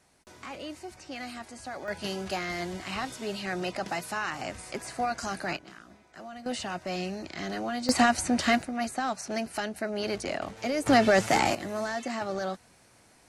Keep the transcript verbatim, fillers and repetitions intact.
At eight fifteen, I have to start working again. I have to be in hair and makeup by five. It's four o'clock right now. I want to go shopping, and I want to just have some time for myself, something fun for me to do. It is my birthday. I'm allowed to have a little